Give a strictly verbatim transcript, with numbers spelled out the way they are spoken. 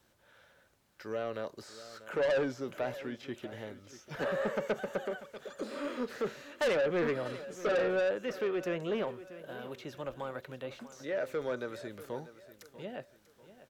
drown out the cries of battery chicken hens. Anyway, moving on. So uh, this week we're doing Leon, uh, which is one of my recommendations. Yeah, a film I'd never seen before. Yeah.